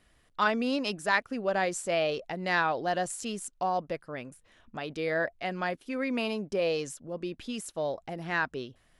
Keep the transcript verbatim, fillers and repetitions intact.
I mean exactly what I say, and now let us cease all bickerings, my dear, and my few remaining days will be peaceful and happy.